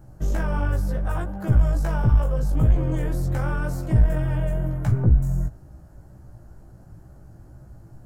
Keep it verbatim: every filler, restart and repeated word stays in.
Счастье отказалось, мы не в сказке.